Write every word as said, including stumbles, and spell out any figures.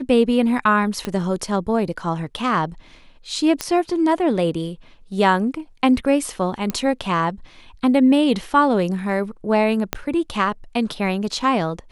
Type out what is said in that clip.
the baby in her arms for the hotel boy to call her cab, she observed another lady, young and graceful, enter a cab, and a maid following her wearing a pretty cap and carrying a child.